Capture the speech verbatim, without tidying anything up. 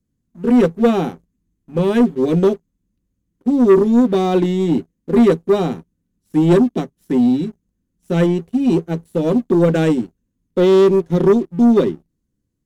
เรียกว่าไม้หัวนกผู้รู้บาลีเรียกว่าเสียนปักสีใส่ที่อักษรตัวใดเป็นครุด้วย